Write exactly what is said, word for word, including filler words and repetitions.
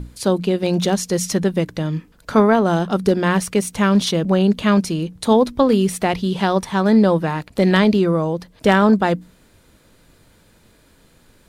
so giving justice to the victim. Corella of Damascus Township, Wayne County, told police that he held Helen Novak, the ninety-year-old, down by